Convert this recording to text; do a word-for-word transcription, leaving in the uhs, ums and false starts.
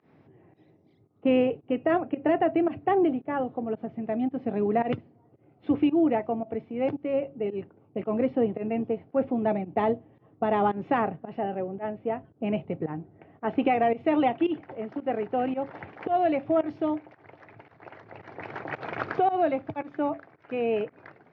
que, que, ta, que trata temas tan delicados como los asentamientos irregulares. Su figura como presidente del, del Congreso de Intendentes fue fundamental para avanzar, vaya la redundancia, en este plan. Así que agradecerle aquí, en su territorio, todo el esfuerzo, todo el esfuerzo que